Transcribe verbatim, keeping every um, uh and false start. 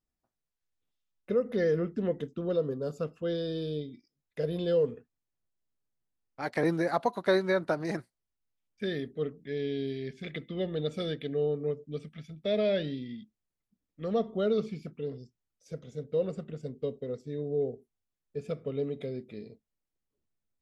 Creo que el último que tuvo la amenaza fue Karim León. Ah, Karim de, ¿a poco Karim Dean también? Sí, porque es el que tuvo amenaza de que no, no, no se presentara y no me acuerdo si se, pre- se presentó o no se presentó, pero sí hubo esa polémica de que